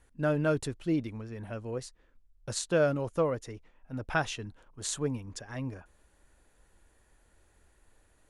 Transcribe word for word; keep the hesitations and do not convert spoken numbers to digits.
No note of pleading was in her voice, a stern authority, and the passion was swinging to anger.